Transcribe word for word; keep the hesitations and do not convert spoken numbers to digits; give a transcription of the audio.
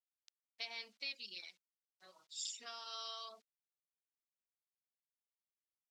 पहनते भी हैं। अच्छा